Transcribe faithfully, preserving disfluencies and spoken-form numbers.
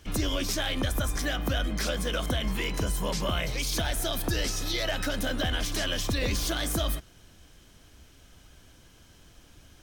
Sieh ruhig ein, dass das knapp werden könnte, doch dein Weg ist vorbei. Ich scheiß auf dich, jeder könnte an deiner Stelle stehen. Ich scheiß auf